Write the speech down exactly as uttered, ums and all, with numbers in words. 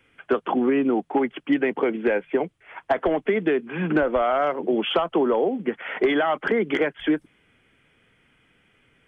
de retrouver nos coéquipiers d'improvisation à compter de dix-neuf heures au Château L'Augue et l'entrée est gratuite.